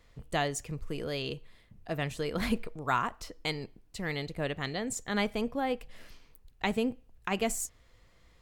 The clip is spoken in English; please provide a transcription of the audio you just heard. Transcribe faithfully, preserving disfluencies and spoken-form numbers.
does completely eventually like rot and turn into codependence. And I think like, I think, I guess